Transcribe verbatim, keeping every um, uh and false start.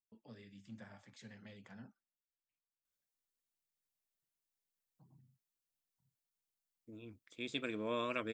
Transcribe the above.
o de distintas afecciones médicas, ¿no? Sí, sí, sí, porque vos ahora